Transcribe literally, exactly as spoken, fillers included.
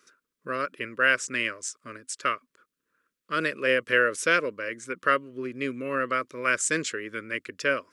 wrought in brass nails on its top. On it lay a pair of saddlebags that probably knew more about the last century than they could tell.